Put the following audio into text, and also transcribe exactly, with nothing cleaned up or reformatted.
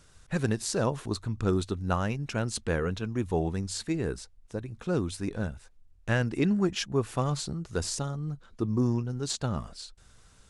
Heaven itself was composed of nine transparent and revolving spheres that enclosed the earth, and in which were fastened the sun, the moon, and the stars.